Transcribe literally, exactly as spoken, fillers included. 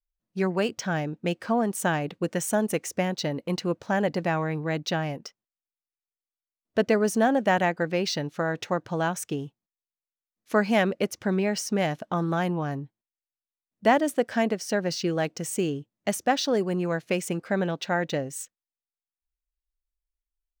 Your wait time may coincide with the sun's expansion into a planet-devouring red giant. But there was none of that aggravation for Artur Pawlowski. For him it's Premier Smith on line one. That is the kind of service you like to see, especially when you are facing criminal charges.